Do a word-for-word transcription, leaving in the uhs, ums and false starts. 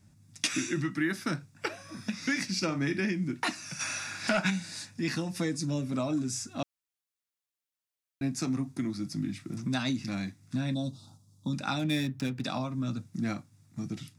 Überprüfen. Vielleicht ist da mehr dahinter. Ich hoffe jetzt mal für alles. Nicht so am Rücken raus zum Beispiel? Nein. Nein. Nein, nein. Und auch nicht äh, bei den Armen, oder? Ja, oder